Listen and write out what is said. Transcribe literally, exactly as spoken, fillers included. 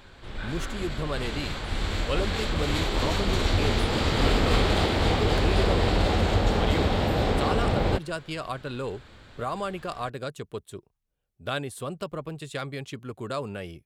ముష్టి యుద్ధం అనేది ఒలింపిక్ మరియు కామన్వెల్త్ గేమ్స్ రెండింటిలో ఒక క్రీడగా ఉంది మరియు చాలా అంతర్జాతీయ ఆటల్లో ప్రామాణిక ఆటగా చెప్పొచ్చు, దాని స్వంత ప్రపంచ ఛాంపియన్షిప్లు కూడా ఉన్నాయి.